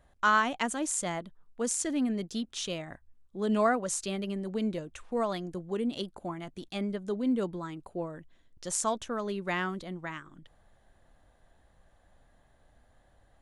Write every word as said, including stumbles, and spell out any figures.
I, as I said, was sitting in the deep chair. Lenora was standing in the window, twirling the wooden acorn at the end of the window blind cord, desultorily round and round.